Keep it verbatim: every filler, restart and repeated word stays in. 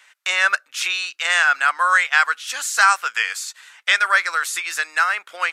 M G M. Now, Murray averaged just south of this in the regular season, nine point